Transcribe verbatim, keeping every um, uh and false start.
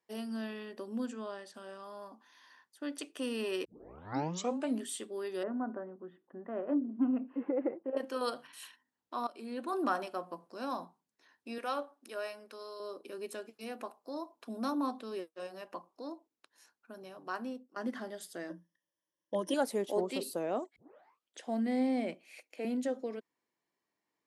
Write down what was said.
여행을 너무 좋아해서요. 솔직히 삼백육십오 일 여행만 다니고 싶은데 그래도 어 일본 많이 가 봤고요. 유럽 여행도 여기저기 해 봤고 동남아도 여행해 봤고 그러네요. 많이 많이 다녔어요. 어디가 제일 어디 좋으셨어요? 저는 개인적으로